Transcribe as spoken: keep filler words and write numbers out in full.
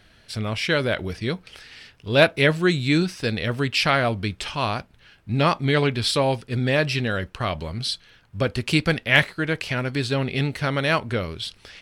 And I'll share that with you. Let every youth and every child be taught not merely to solve imaginary problems, but to keep an accurate account of his own income and outgoes,